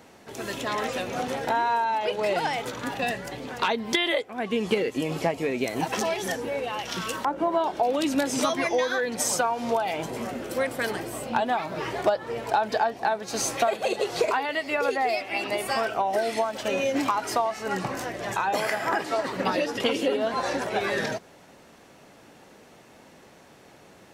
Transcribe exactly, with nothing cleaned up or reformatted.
For the tower seven. Uh, we win. could. We could. I did it! Oh, I didn't get it. You can do it again. Of course. Taco Bell always messes well, up your order in some way. We're in Friendlies. I know, but I, I, I was just starting. I had it the other day, and they put a whole bunch of hot sauce, and I ordered hot sauce with my tortilla.